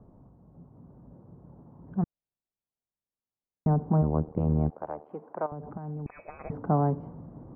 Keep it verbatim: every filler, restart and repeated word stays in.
От моего пения коротит справа ткань, не буду рисковать.